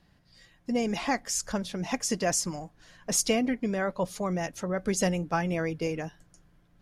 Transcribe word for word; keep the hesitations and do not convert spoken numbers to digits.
The name hex comes from hexadecimal, a standard numerical format for representing binary data.